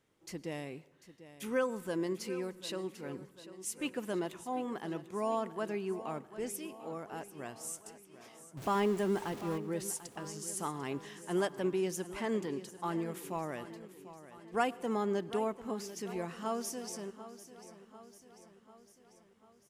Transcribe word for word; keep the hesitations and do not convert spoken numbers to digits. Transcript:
today. Drill them into your children. Speak of them at home and abroad, whether you are busy or at rest. Bind them at your wrist as a sign, and let them be as a pendant on your forehead. Write them on the doorposts of your houses and